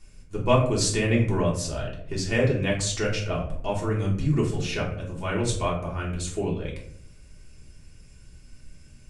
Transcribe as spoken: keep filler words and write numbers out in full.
The buck was standing broadside, his head and neck stretched up, offering a beautiful shot at the vital spot behind his foreleg.